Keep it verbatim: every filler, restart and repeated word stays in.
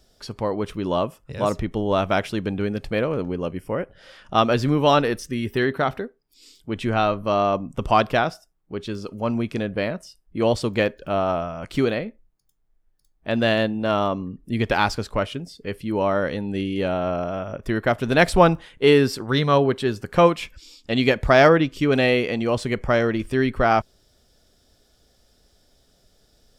support, which we love. Yes. A lot of people have actually been doing the tomato, and we love you for it. Um, as you move on, it's the Theory Crafter, which you have um, the podcast, which is one week in advance. You also get uh, Q and A. And then um, you get to ask us questions if you are in the uh, Theory Crafter. The next one is Remo, which is the coach. And you get priority Q and A, and you also get priority Theory Craft.